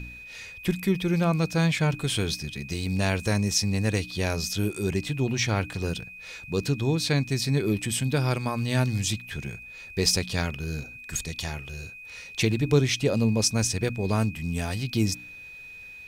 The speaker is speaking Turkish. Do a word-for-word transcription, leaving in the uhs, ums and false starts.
Türk kültürünü anlatan şarkı sözleri, deyimlerden esinlenerek yazdığı öğreti dolu şarkıları, Batı-Doğu sentezini ölçüsünde harmanlayan müzik türü, bestekarlığı, güftekarlığı, Çelebi Barış diye anılmasına sebep olan dünyayı gez